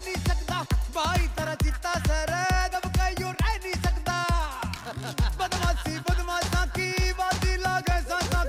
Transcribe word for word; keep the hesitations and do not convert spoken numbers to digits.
नहीं सकता भाई तेरा जीता सर दब के यूं रह नहीं सकता बदमाशी बदमाशा की बाती लागे सासा